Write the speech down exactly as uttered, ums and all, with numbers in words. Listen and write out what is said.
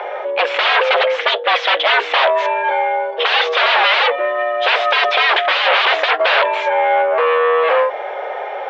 and scientific sleep research assets. Here's to learn more. Just stay tuned for your latest updates.